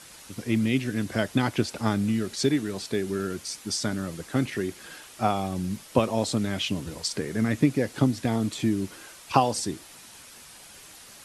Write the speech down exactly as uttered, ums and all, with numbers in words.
a major impact, not just on New York City real estate, where it's the center of the country, um, but also national real estate. And I think that comes down to policy.